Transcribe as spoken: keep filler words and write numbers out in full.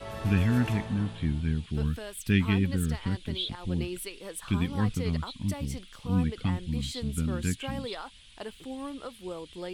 The heretic nephew, therefore, they gave their effective support to the Orthodox uncle on the compliments and benediction at a forum of world leaders.